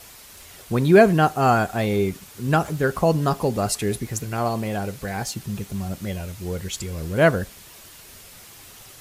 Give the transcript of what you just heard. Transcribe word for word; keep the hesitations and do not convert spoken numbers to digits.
When you have not uh, a not, they're called knuckle dusters because they're not all made out of brass. You can get them made out of wood or steel or whatever.